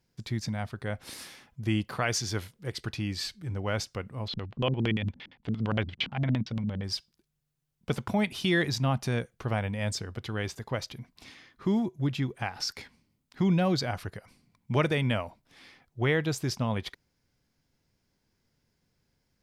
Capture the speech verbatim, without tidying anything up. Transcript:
institutes in Africa, the crisis of expertise in the West, but also globally, and the rise of China in some ways. But the point here is not to provide an answer, but to raise the question. Who would you ask? Who knows Africa? What do they know? Where does this knowledge come